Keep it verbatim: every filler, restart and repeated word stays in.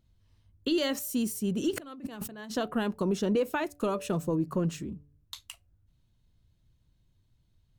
E F C C, the Economic and Financial Crime Commission, they fight corruption for we country.